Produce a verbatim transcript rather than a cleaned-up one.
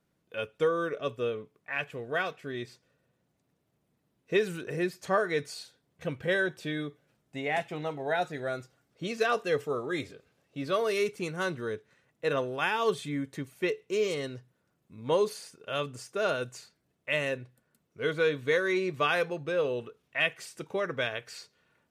a third of the actual route trees, his his targets compared to the actual number of routes he runs, he's out there for a reason. He's only eighteen hundred. It allows you to fit in most of the studs, and there's a very viable build, X the quarterbacks,